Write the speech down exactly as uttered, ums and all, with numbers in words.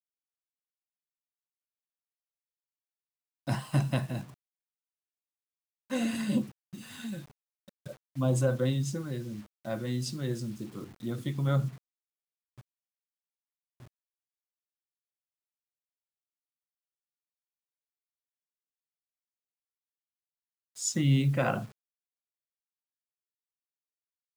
Mas é bem isso mesmo. É bem isso mesmo, tipo. E eu fico meio. Sim, cara.